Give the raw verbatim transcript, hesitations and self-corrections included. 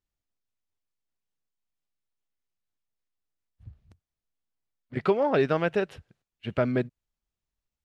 Mais comment? Elle est dans ma tête. Je vais pas me mettre.